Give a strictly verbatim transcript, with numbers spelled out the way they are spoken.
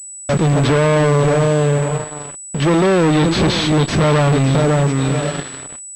اینجا جلوی چشم ترم